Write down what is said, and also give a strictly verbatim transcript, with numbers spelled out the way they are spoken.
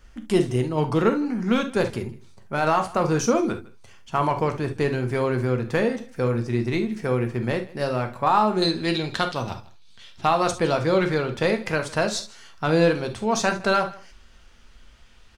Gildin og grunn hlutverkin verða alltaf þau sömu, sama hvort við spilum fjórir fjórir tveir, fjórir þrír þrír, fjórir fimm eitt eða hvað við viljum kalla það. Það að spila fjórir fjórir tveir krefst þess að við erum með tvo sentera